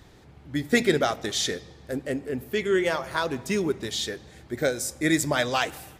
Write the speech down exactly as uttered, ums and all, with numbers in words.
be thinking about this shit and, and, and figuring out how to deal with this shit, because it is my life.